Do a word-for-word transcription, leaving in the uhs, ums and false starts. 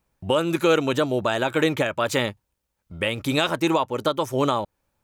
बंद कर म्हज्या मोबायलाकडेन खेळपाचें. बँकिंगाखातीर वापरतां तो फोन हांव.